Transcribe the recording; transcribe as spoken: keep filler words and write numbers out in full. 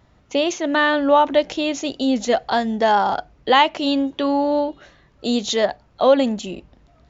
This man robbed kids is and like into is orange.